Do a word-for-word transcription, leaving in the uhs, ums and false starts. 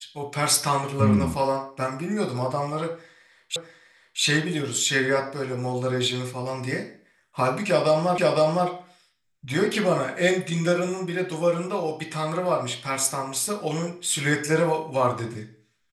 O Pers tanrılarına Hmm. falan. Ben bilmiyordum adamları şey biliyoruz şeriat böyle Molla rejimi falan diye. Halbuki adamlar ki adamlar diyor ki bana en dindarının bile duvarında o bir tanrı varmış Pers tanrısı. Onun silüetleri va- var dedi.